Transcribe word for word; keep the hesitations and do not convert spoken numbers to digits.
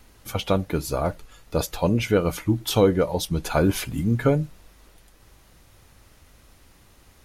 Verstand gesagt, dass tonnenschwere Flugzeuge aus Metall fliegen können?